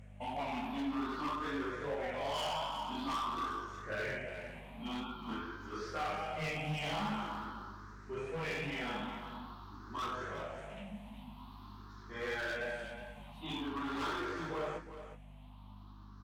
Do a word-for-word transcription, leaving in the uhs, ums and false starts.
upon either something that's going on is not true. Okay? The, the, the stuff in him was put in him months ago. And in relation to what